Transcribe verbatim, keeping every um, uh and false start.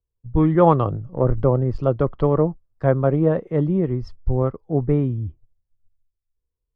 Buljonon, ordonis la doktoro, kaj Maria eliris por obei.